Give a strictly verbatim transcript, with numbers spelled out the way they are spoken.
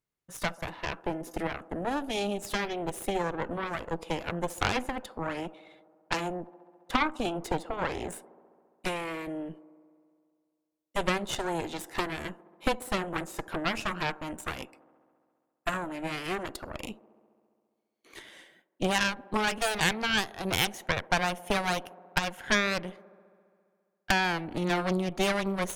stuff that happens throughout the movie, he's starting to see a little bit more like, okay, I'm the size of a toy, I'm talking to toys, and eventually it just kind of hits him once the commercial happens, like, oh, maybe I am a toy. Yeah, well, again, I'm not an expert, but I feel like I've heard, um, you know, when you're dealing with